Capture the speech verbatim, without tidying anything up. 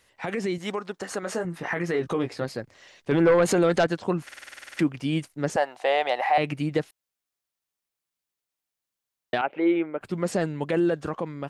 حاجه زي دي برضو بتحصل مثلا في حاجه زي الكوميكس مثلا. فاهم اللي هو مثلا لو انت هتدخل في شو جديد مثلا، فاهم يعني حاجه جديده، هتلاقي مكتوب مثلا مجلد رقم